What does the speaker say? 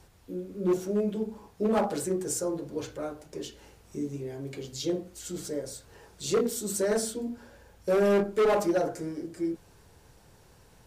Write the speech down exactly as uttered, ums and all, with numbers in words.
no fundo, uma apresentação de boas práticas e de dinâmicas de gente de sucesso. De gente de sucesso uh, pela atividade que, que